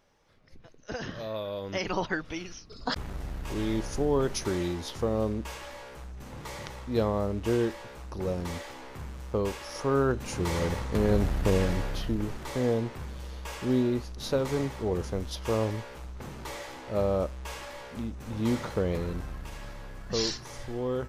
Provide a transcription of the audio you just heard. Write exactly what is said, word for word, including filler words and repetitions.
um, Anal herpes. We four trees from yonder glen, hope for joy, and hand to hand. We seven orphans from uh, Ukraine, hope for